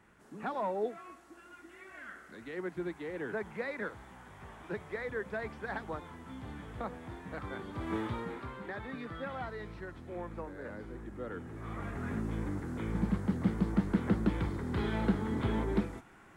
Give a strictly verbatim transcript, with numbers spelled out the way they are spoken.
Hello. They gave it to the Gator. The Gator. The Gator takes that one. Now, do you fill out insurance forms on yeah, this? I think you better.